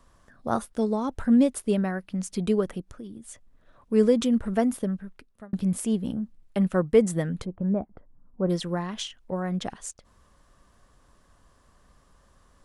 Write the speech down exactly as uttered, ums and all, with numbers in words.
Whilst the law permits the Americans to do what they please, religion prevents them from conceiving and forbids them to commit what is rash or unjust.